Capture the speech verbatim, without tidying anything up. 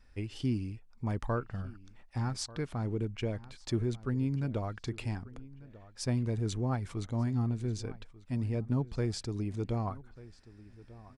He, my partner, asked if I would object to his bringing the dog to camp, saying that his wife was going on a visit and he had no place to leave the dog.